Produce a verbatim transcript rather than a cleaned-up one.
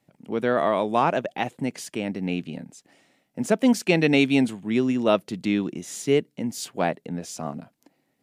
where there are a lot of ethnic Scandinavians. And something Scandinavians really love to do is sit and sweat in the sauna.